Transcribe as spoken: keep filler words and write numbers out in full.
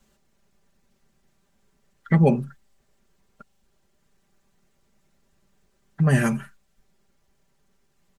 ครับผมทำไมครับ